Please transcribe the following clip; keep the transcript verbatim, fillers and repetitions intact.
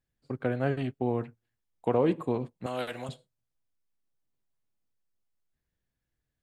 por carenario y por Coroico. No, hermoso.